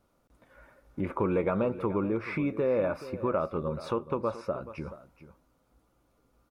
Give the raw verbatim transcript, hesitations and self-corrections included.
Il collegamento con le uscite è assicurato da un sottopassaggio.